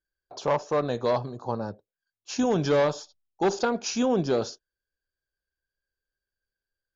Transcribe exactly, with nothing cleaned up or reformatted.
اطراف را نگاه می کند. کی اونجاست؟ گفتم کی اونجاست؟